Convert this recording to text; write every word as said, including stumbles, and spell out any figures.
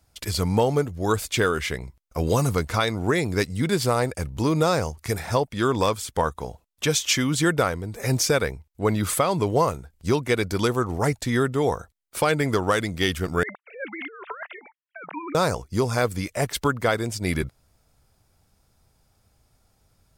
is a moment worth cherishing. A one-of-a-kind ring that you design at Blue Nile can help your love sparkle. Just choose your diamond and setting. When you've found the one, you'll get it delivered right to your door. Finding the right engagement ring at Blue Nile, you'll have the expert guidance needed.